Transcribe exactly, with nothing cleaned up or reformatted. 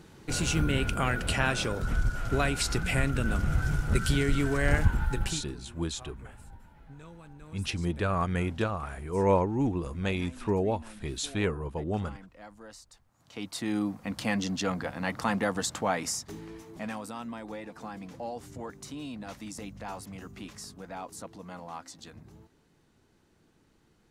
Choices you make aren't casual. Lives depend on them. The gear you wear, the pieces. Wisdom. Inchimida may die, or our ruler may throw off his fear of a woman. Everest, K two, and Kanchenjunga, and I'd climbed Everest twice. And I was on my way to climbing all fourteen of these eight thousand meter peaks without supplemental oxygen.